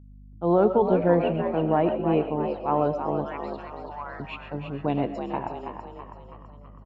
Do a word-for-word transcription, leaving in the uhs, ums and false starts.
The local diversion for light vehicles follows the list of when it's passed.